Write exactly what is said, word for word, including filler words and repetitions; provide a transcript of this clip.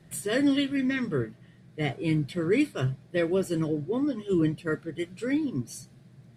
Suddenly remembered that in Tarifa there was an old woman who interpreted dreams.